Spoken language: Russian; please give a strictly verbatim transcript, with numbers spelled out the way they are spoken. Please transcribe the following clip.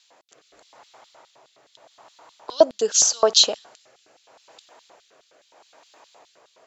отдых в сочи